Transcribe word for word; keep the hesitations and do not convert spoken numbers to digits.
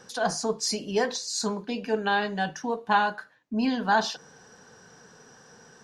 ist assoziiert zum Regionalen Naturpark Millevaches.